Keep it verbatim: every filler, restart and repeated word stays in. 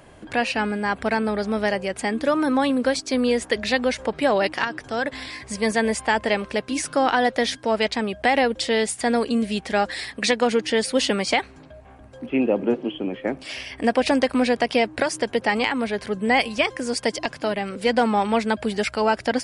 Zapraszam na poranną rozmowę Radia Centrum. Moim gościem jest Grzegorz Popiołek, aktor związany z teatrem Klepisko, ale też Poławiaczami Pereł czy sceną in vitro. Grzegorzu, czy słyszymy się? Dzień dobry, słyszymy się. Na początek może takie proste pytanie, a może trudne. Jak zostać aktorem? Wiadomo, można pójść do szkoły aktorskiej,